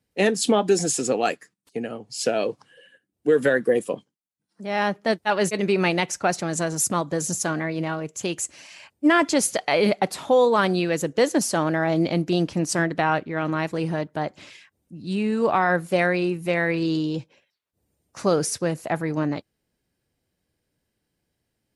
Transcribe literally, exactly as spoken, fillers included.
and small businesses alike, you know, so we're very grateful. Yeah, that, that was going to be my next question was, as a small business owner, you know, it takes not just a, a toll on you as a business owner and, and being concerned about your own livelihood, but you are very, very close with everyone that